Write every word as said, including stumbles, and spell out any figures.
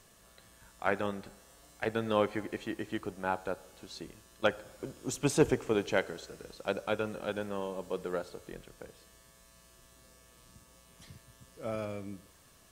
I don't, I don't know if you, if you, if you could map that to C. Like, specific for the checkers, that is. I, I, don't, I don't know about the rest of the interface. Um,